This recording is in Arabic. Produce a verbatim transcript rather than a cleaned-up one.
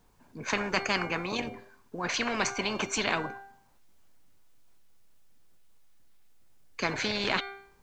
الفيلم ده كان جميل وفيه ممثلين كتير قوي. كان فيه